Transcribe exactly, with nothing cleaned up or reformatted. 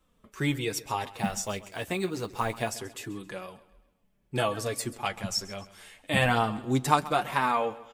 previous podcast, like I think it was a podcast or two ago. No, it was like two podcasts ago. And um, we talked about how